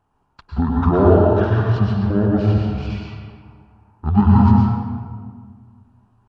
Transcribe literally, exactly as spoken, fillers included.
that God keeps his promises, and that his